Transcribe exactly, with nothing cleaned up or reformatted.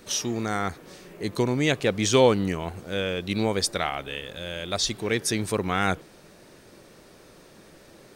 Su una economia che ha bisogno eh, di nuove strade, eh, la sicurezza informatica.